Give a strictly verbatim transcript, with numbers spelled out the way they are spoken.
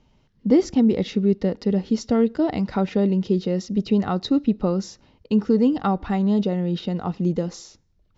This can be attributed to the historical and cultural linkages between our two peoples, including our Pioneer generation of leaders.